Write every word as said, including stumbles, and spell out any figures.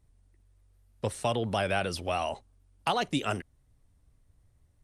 befuddled by that as well. I like the under.